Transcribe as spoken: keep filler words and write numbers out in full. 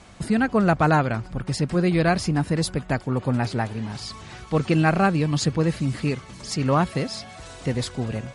Funciona con la palabra, porque se puede llorar sin hacer espectáculo con las lágrimas. Porque en la radio no se puede fingir. Si lo haces, te descubren.